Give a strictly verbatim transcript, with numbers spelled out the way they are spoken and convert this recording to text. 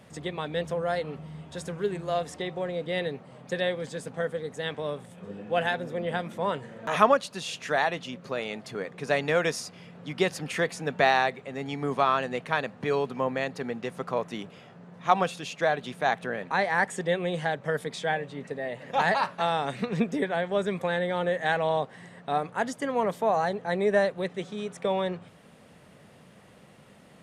to get my mental right and just to really love skateboarding again. And today was just a perfect example of what happens when you're having fun. How much does strategy play into it? Because I notice you get some tricks in the bag and then you move on and they kind of build momentum and difficulty. How much does strategy factor in? I accidentally had perfect strategy today. I, uh, dude, I wasn't planning on it at all. Um, I just didn't want to fall. I, I knew that with the heats going,